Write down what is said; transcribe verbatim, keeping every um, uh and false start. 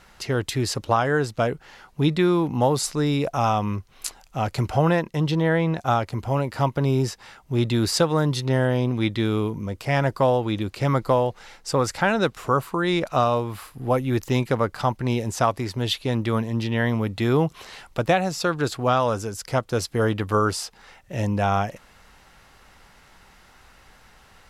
tier two suppliers, but we do mostly um, uh, component engineering, uh, component companies. We do civil engineering, we do mechanical, we do chemical. So it's kind of the periphery of what you would think of a company in Southeast Michigan doing engineering would do. But that has served us well as it's kept us very diverse and uh